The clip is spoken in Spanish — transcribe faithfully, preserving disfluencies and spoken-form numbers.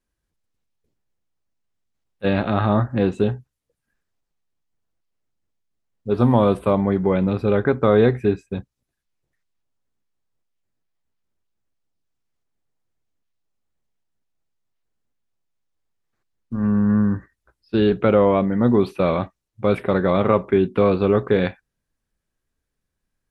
Eh, ajá, ese. Ese modo estaba muy bueno. ¿Será que todavía existe? Mm, sí, pero a mí me gustaba. Pues cargaba rapidito, solo que